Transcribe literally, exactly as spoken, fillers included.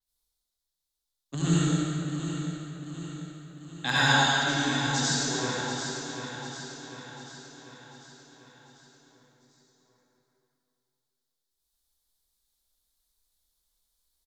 Ajá, sí, ajá, sí se puede.